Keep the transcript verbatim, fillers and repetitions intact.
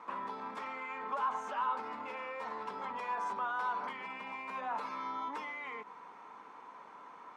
Глаза мне не смотри.